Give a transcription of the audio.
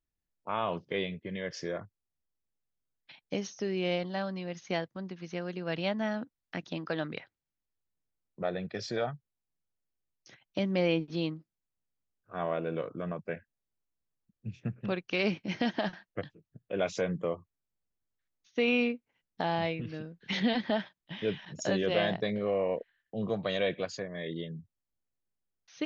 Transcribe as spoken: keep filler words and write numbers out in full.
Ah, ok, ¿en qué universidad? Estudié en la Universidad Pontificia Bolivariana aquí en Colombia, ¿Vale? ¿En qué ciudad? en Medellín. Ah, vale, lo, lo noté. ¿Por qué? El acento. Sí, ay no. Yo, sí, O yo también sea, tengo un compañero de clase de Medellín.